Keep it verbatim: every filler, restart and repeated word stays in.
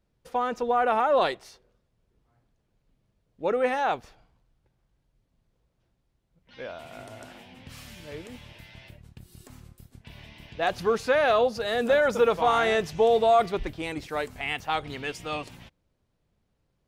fonts, a lot of highlights. What do we have? Uh, maybe. That's Versailles, and there's the Defiance Bulldogs with the candy stripe pants. How can you miss those?